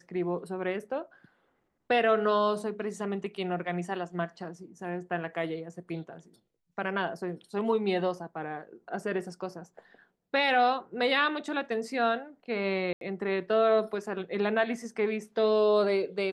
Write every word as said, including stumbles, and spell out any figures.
escribo sobre esto, pero no soy precisamente quien organiza las marchas y, ¿sabes? Está en la calle y hace pintas. Y, para nada, soy, soy muy miedosa para hacer esas cosas. Pero me llama mucho la atención que entre todo pues, el, el análisis que he visto de, de